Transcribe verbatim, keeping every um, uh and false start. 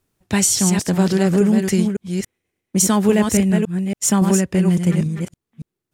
patience, d'avoir de la volonté. Mais ça en vaut la peine. Ça en vaut la peine, Nathalie.